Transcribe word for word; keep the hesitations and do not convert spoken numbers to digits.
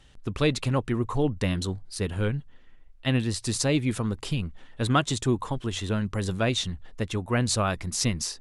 "The pledge cannot be recalled, damsel," said Herne, "and it is to save you from the king, as much as to accomplish his own preservation, that your grandsire consents."